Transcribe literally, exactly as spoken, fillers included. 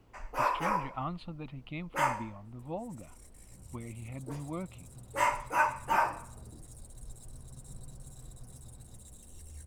The stranger answered that he came from beyond the Volga, where he had been working.